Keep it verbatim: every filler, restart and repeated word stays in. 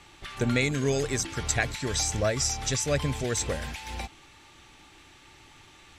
The main rule is protect your slice, just like in Foursquare.